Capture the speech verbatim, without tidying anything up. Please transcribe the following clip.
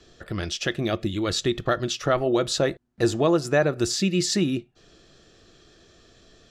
recommends checking out the U S State Department's travel website, as well as that of the C D C,